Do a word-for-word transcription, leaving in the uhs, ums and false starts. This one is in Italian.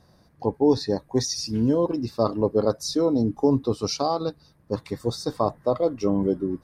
Propose a questi signori di far l'operazione in conto sociale perché fosse fatta a ragion veduta.